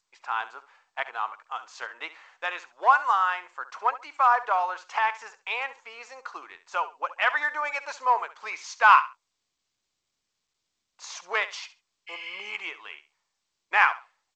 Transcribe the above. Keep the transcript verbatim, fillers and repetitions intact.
these times of economic uncertainty. That is one line for twenty-five dollars, taxes and fees included. So whatever you're doing at this moment, please stop. Switch immediately. Now,